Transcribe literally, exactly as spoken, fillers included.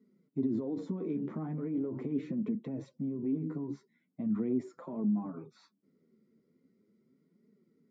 It is also a primary location to test new vehicles and race car models.